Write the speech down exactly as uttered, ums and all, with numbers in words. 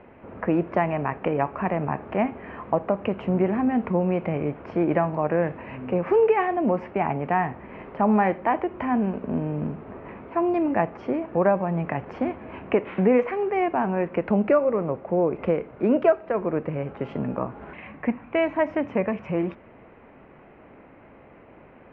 그 입장에 맞게, 역할에 맞게 어떻게 준비를 하면 도움이 될지 이런 거를 이렇게 훈계하는 모습이 아니라 정말 따뜻한 음, 형님같이, 오라버니같이 이렇게 늘 상대방을 이렇게 동격으로 놓고 이렇게 인격적으로 대해 주시는 거. 그때 사실 제가 제일